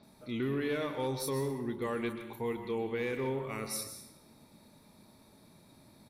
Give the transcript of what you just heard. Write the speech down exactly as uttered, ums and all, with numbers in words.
Luria also regarded Cordovero as